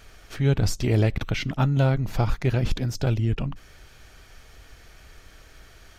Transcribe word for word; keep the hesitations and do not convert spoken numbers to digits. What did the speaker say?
für dass die elektrischen Anlagen fachgerecht installiert und